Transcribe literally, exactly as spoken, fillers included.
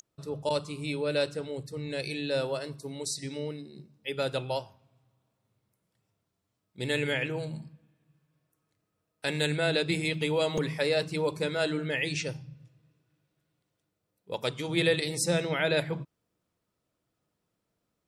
تقاته ولا تموتن إلا وأنتم مسلمون. عباد الله، من المعلوم أن المال به قوام الحياة وكمال المعيشة، وقد جبل الإنسان على حب